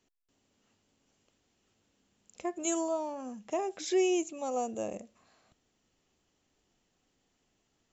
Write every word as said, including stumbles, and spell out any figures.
как дела как жизнь молодая